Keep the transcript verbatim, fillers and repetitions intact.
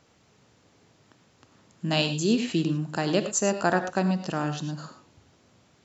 найди фильм коллекция короткометражных